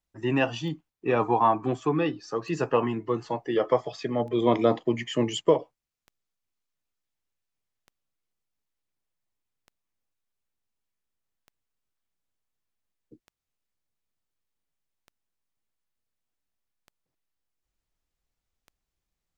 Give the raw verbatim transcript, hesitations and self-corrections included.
de l'énergie et avoir un bon sommeil. Ça aussi, ça permet une bonne santé. Il n'y a pas forcément besoin de l'introduction du sport.